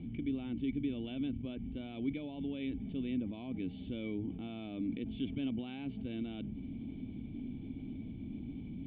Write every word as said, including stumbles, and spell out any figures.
Could be line two, could be the eleventh, but uh, we go all the way until the end of August. So um, it's just been a blast, and uh,